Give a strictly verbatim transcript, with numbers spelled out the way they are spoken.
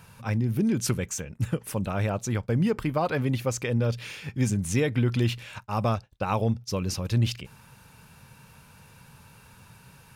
eine Windel zu wechseln. Von daher hat sich auch bei mir privat ein wenig was geändert. Wir sind sehr glücklich, aber darum soll es heute nicht gehen.